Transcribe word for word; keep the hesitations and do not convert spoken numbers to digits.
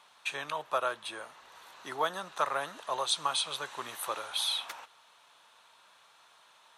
creixent al paratge i guanyen terreny a les masses de coníferes.